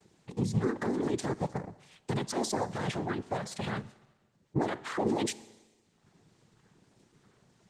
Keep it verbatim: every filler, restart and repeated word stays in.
It is not only typical, but it's also a vital reflex to have. What privilege